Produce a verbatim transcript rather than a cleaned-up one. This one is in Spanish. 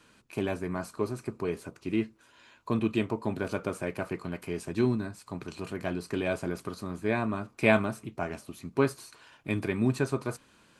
que las demás cosas que puedes adquirir. Con tu tiempo compras la taza de café con la que desayunas, compras los regalos que le das a las personas de ama, que amas y pagas tus impuestos, entre muchas otras.